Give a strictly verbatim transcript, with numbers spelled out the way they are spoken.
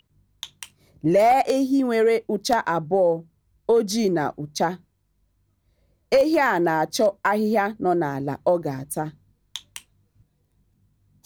Lee ehi nwere ụcha abụọ, ojii na ụcha. Ehi a na-achọ ahịhịa nọ n'ala ọ ga-ata.